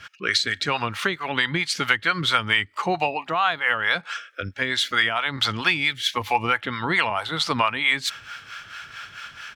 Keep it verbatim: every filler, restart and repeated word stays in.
Police say Tillman frequently meets the victims in the Cobalt Drive area and pays for the items and leaves before the victim realizes the money is